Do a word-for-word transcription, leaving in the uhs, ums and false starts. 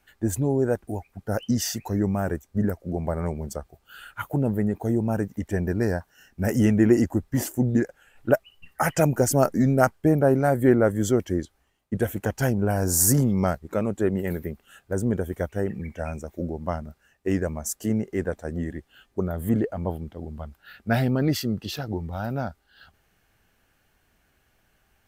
There's no way that utaishi kwa hiyo marriage bila kugombana na mwenzako. Hakuna venye kwa hiyo marriage itaendelea na iendelee ikuwe peaceful bila la, hata mkasema napenda I love you I love you zote hizo. Itafika time lazima, you cannot tell me anything. Lazima itafika time mtaanza kugombana, either maskini either tajiri. Kuna vile ambavyo mtagombana. Na haimaanishi mkishagombana